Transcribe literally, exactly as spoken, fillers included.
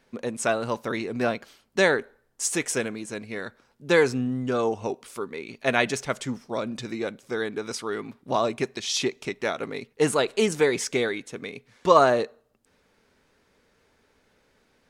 in Silent Hill three and be like, there are six enemies in here. There's no hope for me. And I just have to run to the other end of this room while I get the shit kicked out of me. Is like, is very scary to me. But